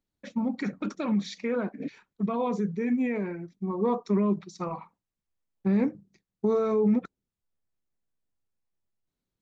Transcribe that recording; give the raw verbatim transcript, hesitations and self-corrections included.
ممكن أكتر مشكلة تبوظ الدنيا في موضوع التراب بصراحة. فاهم؟ و- وممكن